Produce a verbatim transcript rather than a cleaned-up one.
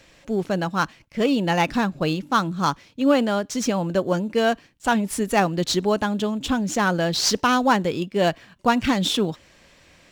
部分的话，可以呢来看回放哈，因为呢之前我们的文哥上一次在我们的直播当中创下了十八万的一个观看数。